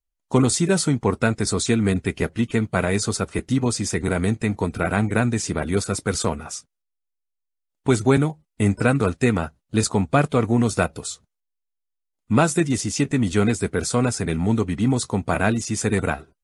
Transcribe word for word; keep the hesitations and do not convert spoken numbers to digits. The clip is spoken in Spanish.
conocidas o importantes socialmente que apliquen para esos adjetivos y seguramente encontrarán grandes y valiosas personas. Pues bueno, entrando al tema, les comparto algunos datos. Más de diecisiete millones de personas en el mundo vivimos con parálisis cerebral.